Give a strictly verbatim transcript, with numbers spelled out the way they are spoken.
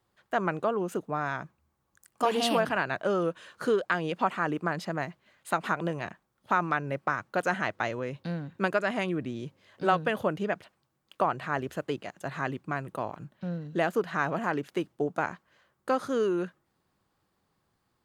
แต่มันก็รู้สึกว่าก็ไม่ได้ช่วยขนาดนั้นเออคือเอางี้พอทาลิปมันใช่ไหมสักพักหนึ่งอะความมันในปากก็จะหายไปเว้ยมันก็จะแห้งอยู่ดีเราเป็นคนที่แบบก่อนทาลิปสติกอะจะทาลิปมันก่อนแล้วสุดท้ายพอทาลิปสติกปุ๊บอะก็คือ